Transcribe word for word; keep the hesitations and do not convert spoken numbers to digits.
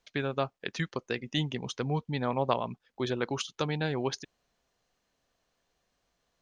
pidada, et hüpoteegi tingimuste muutmine on odavam kui selle kustutamine ja uuesti